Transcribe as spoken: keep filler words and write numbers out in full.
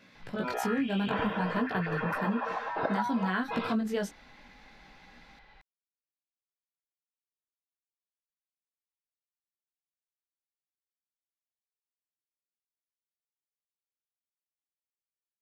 Produktion, wenn man auch noch mal Hand anlegen kann. Nach und nach bekommen sie aus